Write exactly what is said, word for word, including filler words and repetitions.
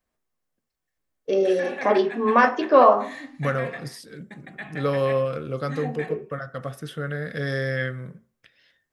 Eh, carismático. Bueno, es, eh, lo, lo canto un poco para capaz te suene. eh,